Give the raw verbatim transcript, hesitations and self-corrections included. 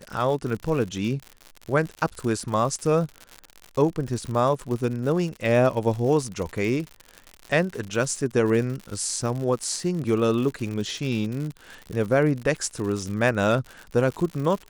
out an apology, went up to his master, opened his mouth with the knowing air of a horse jockey, and adjusted therein a somewhat singular-looking machine in a very dexterous manner that I could not